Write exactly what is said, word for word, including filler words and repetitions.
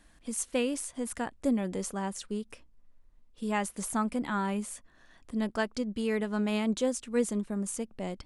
His face has got thinner this last week. He has the sunken eyes, the neglected beard of a man just risen from a sickbed.